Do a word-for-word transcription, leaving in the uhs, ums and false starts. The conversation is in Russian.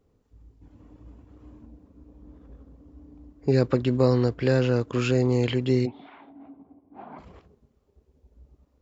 Я погибал на пляже окружение людей.